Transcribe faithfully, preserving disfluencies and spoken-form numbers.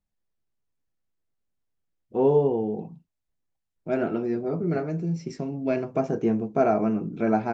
Oh, bueno, los videojuegos primeramente sí son buenos pasatiempos para, bueno, relajar.